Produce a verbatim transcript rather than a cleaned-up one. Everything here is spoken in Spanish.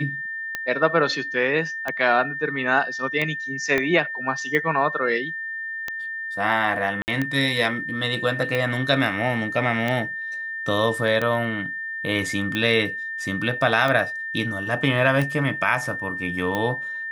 Verdad, pero si ustedes acaban de terminar, eso no tiene ni quince días, ¿cómo así que con otro, ey? O sea, realmente ya me di cuenta que ella nunca me amó, nunca me amó. Todo fueron eh, simples, simples palabras. Y no es la primera vez que me pasa, porque yo